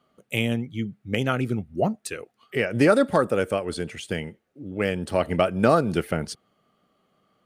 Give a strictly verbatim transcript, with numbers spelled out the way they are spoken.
and you may not even want to. Yeah. The other part that I thought was interesting when talking about non-defensive